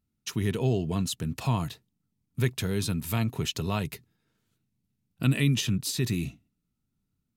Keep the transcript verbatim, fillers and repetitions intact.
which we had all once been part, victors and vanquished alike. An ancient city,